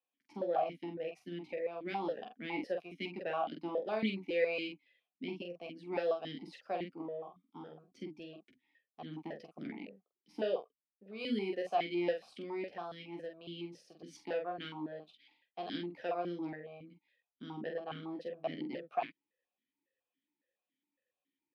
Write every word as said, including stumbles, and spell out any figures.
to life and makes the material relevant, right? So if you think about adult learning theory, making things relevant is critical um, to deep and authentic learning. So really, this idea of storytelling as a means to discover knowledge and uncover the learning um, and the knowledge embedded in practice.